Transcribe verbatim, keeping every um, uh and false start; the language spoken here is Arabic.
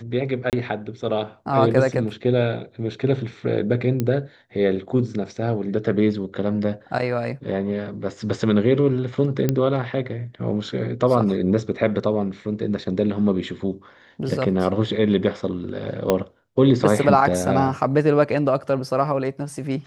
بيعجب اي حد بصراحه. اه هي كده بس كده. المشكله المشكله في الف- الباك اند ده هي الكودز نفسها والداتابيز والكلام ده. ايوه ايوه. يعني بس بس من غيره الفرونت اند ولا حاجه. يعني هو مش طبعا صح. الناس بتحب طبعا الفرونت اند عشان ده اللي هم بيشوفوه، لكن ما بالظبط. يعرفوش ايه اللي بيحصل آه، ورا. قول لي بس صحيح انت. بالعكس انا حبيت الباك اند اكتر بصراحه ولقيت نفسي فيه.